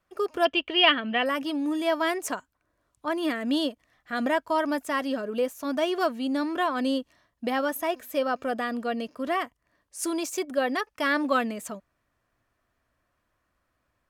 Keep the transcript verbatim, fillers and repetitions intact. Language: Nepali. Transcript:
को प्रतिक्रिया हाम्रा लागि मूल्यवान छ अनि हामी हाम्रा कर्मचारीहरूले सदैव विनम्र अनि व्यावसायिक सेवा प्रदान गर्ने कुरा सुनिश्चित गर्न काम गर्नेछौँ।